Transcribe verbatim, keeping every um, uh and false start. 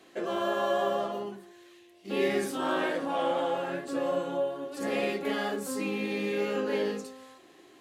love. Here's my heart, oh, take and seal it.